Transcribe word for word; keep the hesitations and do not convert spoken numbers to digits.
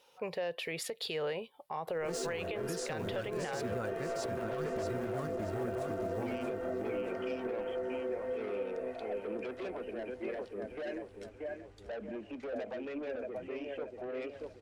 talking to Teresa Keeley, author of Reagan's Gun-Toting Nun. Al principio de la pandemia lo que se hizo fue